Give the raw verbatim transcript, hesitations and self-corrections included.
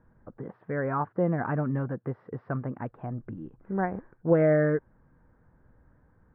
this very often, or I don't know that this is something I can be. Right. Where